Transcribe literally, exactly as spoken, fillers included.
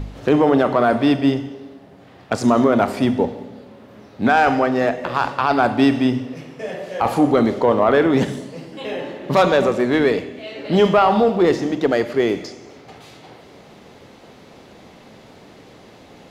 Kwa hivyo mwenye kuna bibi asimamiwe na fibo, naye mwenye ha, hana bibi afugwe mikono. Haleluya. Bwana Yesu asifiwe. Nyumba ya Mungu iheshimike, my friend.